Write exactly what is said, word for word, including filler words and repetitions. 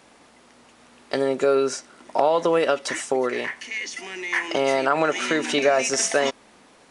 and then it goes all the way up to forty. And I'm going to prove to you guys this thing.